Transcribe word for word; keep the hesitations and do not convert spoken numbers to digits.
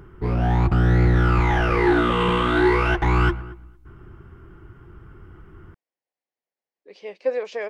Okay, ich kann sie wahrscheinlich